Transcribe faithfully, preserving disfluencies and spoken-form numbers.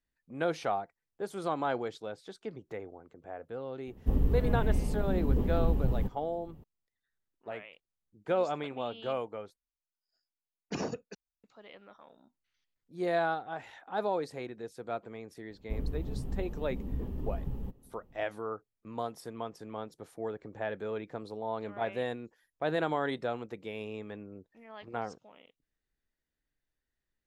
No shock. This was on my wish list. Just give me day one compatibility. Maybe not necessarily with Go, but like home. Like right. Go, just I mean, well, me... Go goes. Put it in the home. Yeah, I, I've always hated this about the main series games. They just take, like, what, forever, months and months and months before the compatibility comes along. And right. by then, by then I'm already done with the game. And, and you're like, not... what's the point?